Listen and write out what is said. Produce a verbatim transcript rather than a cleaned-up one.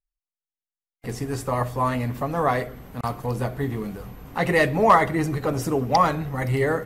I can see the star flying in from the right, and I'll close that preview window. I could add more. I could even click on this little one right here